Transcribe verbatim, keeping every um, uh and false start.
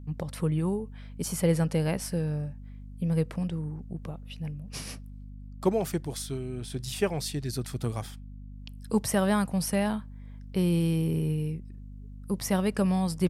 mon portfolio. Et si ça les intéresse, euh, ils me répondent ou, ou pas, finalement. Comment on fait pour se, se différencier des autres photographes ? Observer un concert et observer comment on se, dé-